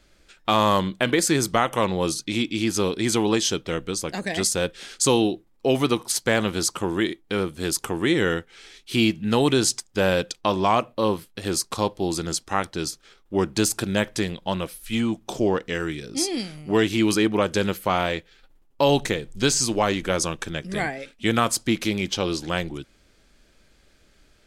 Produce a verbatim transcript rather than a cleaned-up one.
Um, and basically his background was he he's a he's a relationship therapist, like okay. I just said. So over the span of his career of his career, he noticed that a lot of his couples in his practice were disconnecting on a few core areas mm. where he was able to identify, okay, this is why you guys aren't connecting. Right. You're not speaking each other's language.